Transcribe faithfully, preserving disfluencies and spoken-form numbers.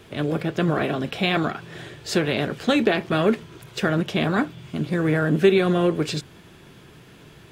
and look at them right on the camera. So to enter playback mode, turn on the camera, and here we are in video mode, which is